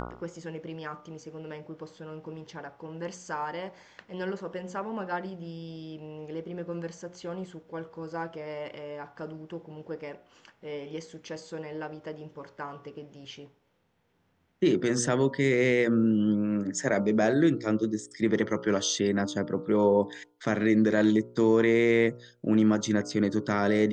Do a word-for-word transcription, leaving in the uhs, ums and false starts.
questi sono i primi attimi secondo me in cui possono incominciare a conversare e non lo so, pensavo magari di mh, le prime conversazioni su qualcosa che è accaduto, comunque che eh, gli è successo nella vita di importante, che dici? Sì, pensavo che mh, sarebbe bello intanto descrivere proprio la scena, cioè proprio far rendere al lettore un'immaginazione totale